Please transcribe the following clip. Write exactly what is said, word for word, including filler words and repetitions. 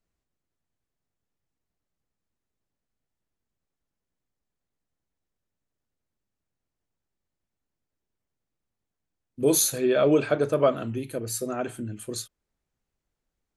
بص، هي اول حاجه طبعا امريكا، بس انا عارف ان الفرصه